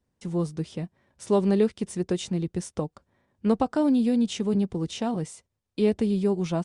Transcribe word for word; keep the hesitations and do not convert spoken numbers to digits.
в воздухе, словно легкий цветочный лепесток, но пока у нее ничего не получалось, и это ее ужасно